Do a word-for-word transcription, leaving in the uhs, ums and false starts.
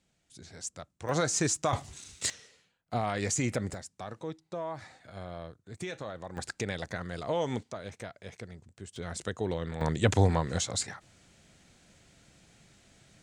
prosessista ää, ja siitä, mitä se tarkoittaa. Ää, tietoa ei varmasti kenelläkään meillä ole, mutta ehkä, ehkä niin kuin pystytään spekuloimaan ja puhumaan myös asiaa.